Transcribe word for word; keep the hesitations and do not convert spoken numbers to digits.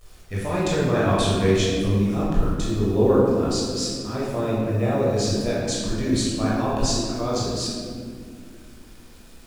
If I turn my observation from the upper to the lower classes, I find analogous effects produced by opposite causes.